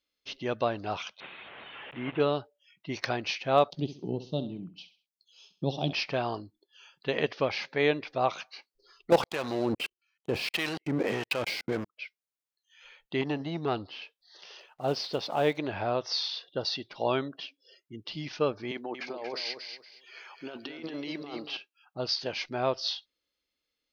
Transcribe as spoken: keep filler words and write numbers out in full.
ich dir bei Nacht. Lieder, die kein sterblich Ohr vernimmt. Noch ein Stern, der etwas spähend wacht, noch der Mond, der still im Äther schwimmt, denen niemand als das eigene Herz, das sie träumt, in tiefer Wehmut lauscht, und an denen niemand als der Schmerz